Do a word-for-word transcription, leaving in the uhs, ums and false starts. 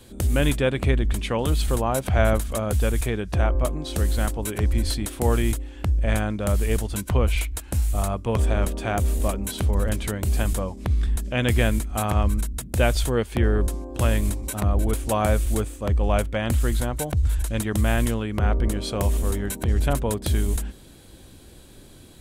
Many dedicated controllers for Live have uh, dedicated tap buttons. For example, the A P C forty and uh, the Ableton Push uh, both have tap buttons for entering tempo. And again, um, that's for if you're playing uh, with Live, with like a live band, for example, and you're manually mapping yourself or your, your tempo to